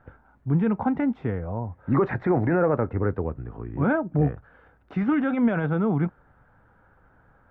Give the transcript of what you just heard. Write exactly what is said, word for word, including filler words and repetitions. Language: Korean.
문제는 콘텐츠예요. 이거 자체가 우리나라가 다 개발했다고 하던데 거의. 왜? 뭐 네. 기술적인 면에서는 우리